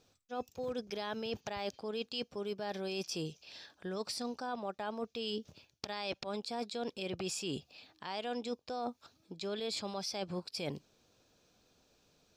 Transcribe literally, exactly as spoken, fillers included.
রবপুর গ্রামে প্রায় কুড়িটি পরিবার রয়েছে। লোকসংখ্যা মোটামুটি প্রায় পঞ্চাশ জন এর বেশি। আয়রনযুক্ত জলের সমস্যায় ভুগছেন।